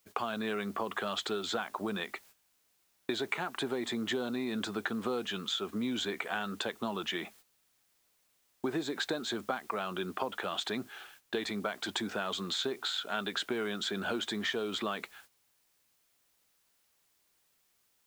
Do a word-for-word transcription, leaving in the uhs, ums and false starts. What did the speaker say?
pioneering podcaster Zach Winnick, is a captivating journey into the convergence of music and technology. With his extensive background in podcasting, dating back to two thousand six, and experience in hosting shows like